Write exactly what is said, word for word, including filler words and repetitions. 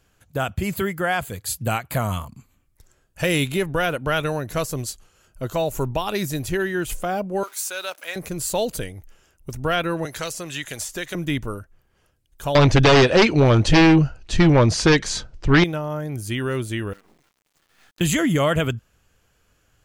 dot p three graphics dot com. Hey, give Brad at Brad Irwin Customs a call for bodies, interiors, fab work, setup, and consulting. With Brad Irwin Customs, you can stick them deeper. Call in today at eight one two, two one six, three nine zero zero. Does your yard have a